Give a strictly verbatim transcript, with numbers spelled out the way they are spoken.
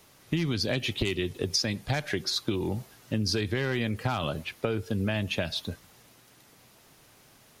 He was educated at Saint Patrick's School and Xaverian College, both in Manchester.